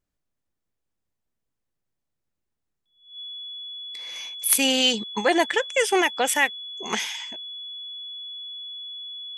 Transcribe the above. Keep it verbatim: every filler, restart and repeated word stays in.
Sí, bueno, creo que es una cosa